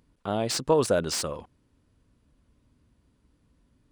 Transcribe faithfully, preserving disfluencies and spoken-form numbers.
I suppose that is so.